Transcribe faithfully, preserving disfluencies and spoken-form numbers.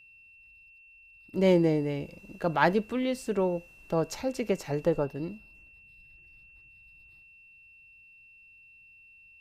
네네네. 그러니까 많이 불릴수록 더 찰지게 잘 되거든.